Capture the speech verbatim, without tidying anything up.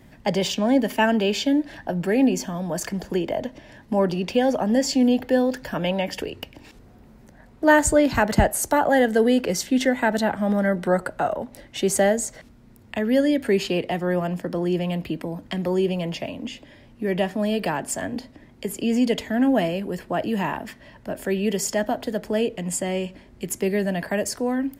Additionally, the foundation of Brandy's home was completed. More details on this unique build coming next week. Lastly, Habitat's Spotlight of the Week is future Habitat homeowner Brooke O. She says, "I really appreciate everyone for believing in people and believing in change. You are definitely a godsend. It's easy to turn away with what you have, but for you to step up to the plate and say, it's bigger than a credit score,